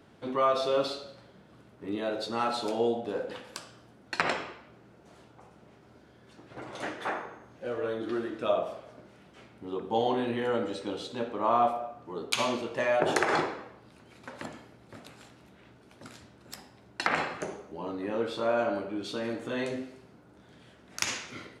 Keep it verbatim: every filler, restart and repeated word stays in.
process, and yet it's not so old that everything's really tough. There's a bone in here. I'm just going to snip it off where the tongue's attached. One on the other side, I'm going to do the same thing.